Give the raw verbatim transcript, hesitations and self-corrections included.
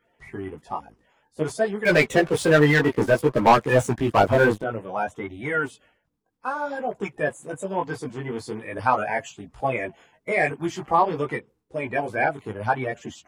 period of time. So to say you're going to make ten percent every year because that's what the market S and P five hundred has done over the last eighty years, I don't think that's that's a little disingenuous in, in how to actually plan. And we should probably look at playing devil's advocate and how do you actually